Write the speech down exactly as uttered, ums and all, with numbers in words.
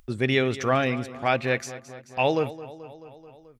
videos, drawings, projects, all of